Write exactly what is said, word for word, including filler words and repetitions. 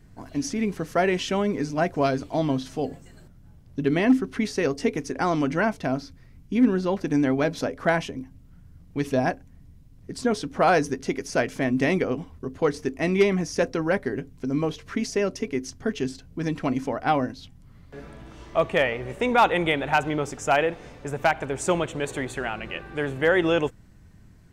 and seating for Friday's showing is likewise almost full. The demand for pre-sale tickets at Alamo Drafthouse even resulted in their website crashing. With that, it's no surprise that ticket site Fandango reports that Endgame has set the record for the most pre-sale tickets purchased within twenty-four hours. Okay, the thing about Endgame that has me most excited is the fact that there's so much mystery surrounding it. There's very little